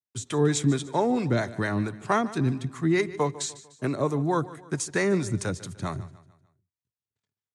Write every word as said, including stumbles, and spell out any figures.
stories from his own background that prompted him to create books and other work that stands the test of time.